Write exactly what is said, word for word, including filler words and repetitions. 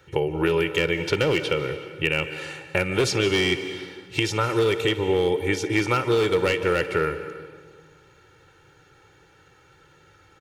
people really getting to know each other, you know? And this movie, he's not really capable, he's he's not really the right director